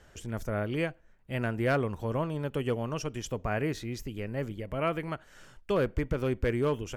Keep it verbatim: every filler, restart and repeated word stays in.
στην Αυστραλία έναντι άλλων χωρών είναι το γεγονός ότι στο Παρίσι ή στη Γενέβη, για παράδειγμα, το επίπεδο, η περίοδος